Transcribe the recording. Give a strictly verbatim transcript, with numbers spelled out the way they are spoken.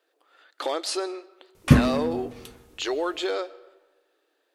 Clemson, no. Georgia,